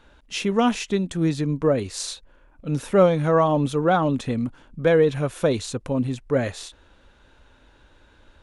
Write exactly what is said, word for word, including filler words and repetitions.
She rushed into his embrace, and throwing her arms around him, buried her face upon his breast.